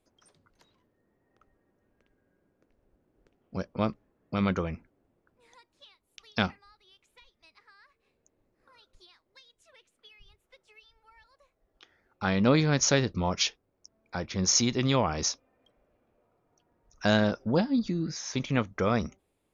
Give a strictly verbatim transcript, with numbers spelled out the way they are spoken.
Wait, what? What am I doing? Oh. I know you're excited, March. I can see it in your eyes. Uh, where are you thinking of going?